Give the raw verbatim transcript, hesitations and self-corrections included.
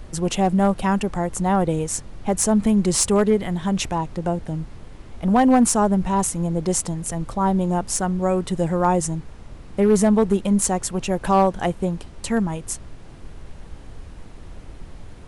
which have no counterparts nowadays, had something distorted and hunchbacked about them, and when one saw them passing in the distance and climbing up some road to the horizon, they resembled the insects which are called, I think, termites.